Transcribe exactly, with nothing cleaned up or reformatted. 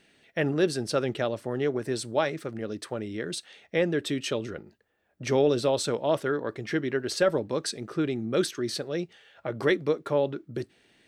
and lives in Southern California with his wife of nearly twenty years and their two children. Joel is also author or contributor to several books, including most recently a great book called Be-